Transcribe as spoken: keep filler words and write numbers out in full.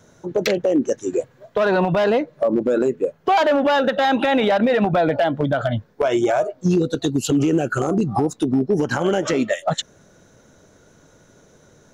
पता टाइम क्या थी गया तोरे का मोबाइल है हां मोबाइल है पे तोरे मोबाइल ते टाइम कहनी यार मेरे मोबाइल ते टाइम पुछदा खणी भाई यार ई तो ते को समझे ना खणा भी गुफ्तगू को वधावना चाहिए। अच्छा